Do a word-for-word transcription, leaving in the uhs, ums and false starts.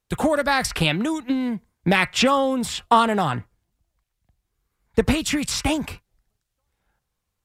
The quarterbacks, Cam Newton, Mac Jones, on and on. The Patriots stink.